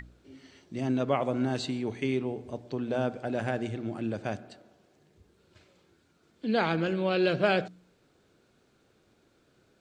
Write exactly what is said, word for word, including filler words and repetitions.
لأن بعض الناس يحيل الطلاب على هذه المؤلفات. نعم، المؤلفات